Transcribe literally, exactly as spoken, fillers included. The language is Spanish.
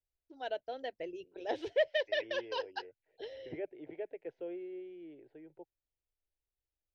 Tu maratón de películas. Sí, oye. Y fíjate, y fíjate que soy, soy un poco